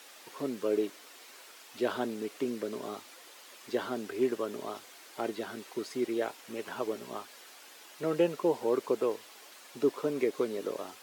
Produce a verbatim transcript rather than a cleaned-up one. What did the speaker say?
ᱠᱷᱚᱱ ᱵᱟᱹᱲᱤᱡ ᱡᱟᱦᱟᱱ ᱢᱤᱴᱤᱝ ᱵᱟᱹᱱᱩᱜᱼᱟ, ᱡᱟᱦᱟᱱ ᱵᱷᱤᱲ ᱵᱟᱹᱱᱩᱜᱼᱟ ᱟᱨ ᱡᱟᱦᱟᱱ ᱠᱩᱥᱤ ᱨᱮᱭᱟᱜ ᱢᱮᱫᱦᱟ ᱵᱟᱹᱱᱩᱜᱼᱟ᱾ ᱱᱚᱸᱰᱮᱱ ᱠᱚ ᱦᱚᱲ ᱠᱚᱫᱚ ᱫᱩᱠᱷᱟᱹᱱ ᱜᱮᱠᱚ ᱧᱮᱞᱚᱜᱼᱟ᱾